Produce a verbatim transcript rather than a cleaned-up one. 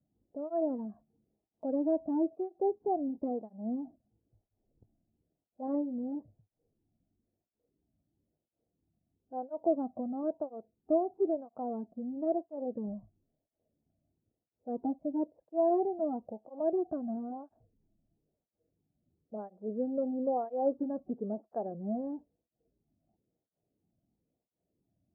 どうやら、これが最終決戦みたいだね。ライム。あの子がこの後どうするのかは気になるけれど、私が付き合えるのはここまでかな。まあ自分の身も危うくなってきますからね。